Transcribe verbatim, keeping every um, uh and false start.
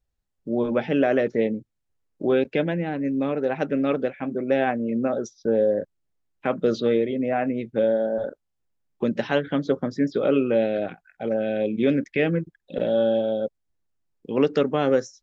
وبحل عليها تاني. وكمان يعني النهارده لحد النهارده الحمد لله يعني ناقص حبة صغيرين يعني. فكنت حل خمسة وخمسين سؤال آه، على اليونت كامل. آه، غلطت أربعة بس.